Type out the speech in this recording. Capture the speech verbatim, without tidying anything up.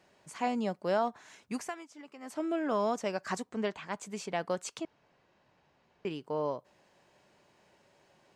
사연이었고요. 육삼일칠님께는 선물로 저희가 가족분들 다 같이 드시라고 치킨 드리고